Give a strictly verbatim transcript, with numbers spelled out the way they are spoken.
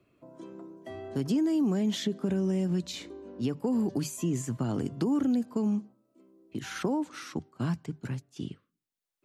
Тоді найменший королевич, якого усі звали Дурником, пішов шукати братів.